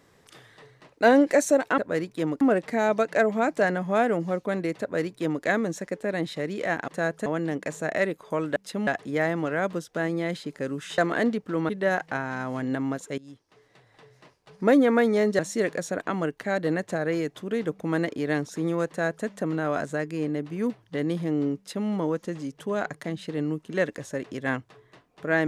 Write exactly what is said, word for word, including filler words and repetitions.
Ɗan ƙasar Amurka riƙe Amurka baƙar fata na farin farkon da ya taɓa riƙe muƙamin sakataren shari'a a ta wannan ƙasa Eric Holder Cimda ya yi murabus bayan ya shekaru jami'an diplomasiya a wannan matsayi. Manya-manyan jasiyar ƙasar Amurka da na tarayyar Turai da kuma na Iran sun yi wata tattaunawa a zagaye na biyu da nihin cimma wata jituwa akan shirin nukiliyar ƙasar Iran.